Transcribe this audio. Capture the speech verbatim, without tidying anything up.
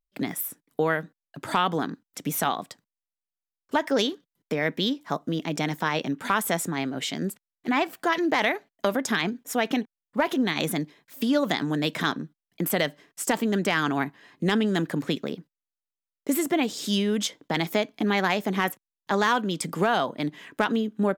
weakness or a problem to be solved. Luckily, therapy helped me identify and process my emotions, and I've gotten better over time so I can recognize and feel them when they come, instead of stuffing them down or numbing them completely. This has been a huge benefit in my life and has allowed me to grow and brought me more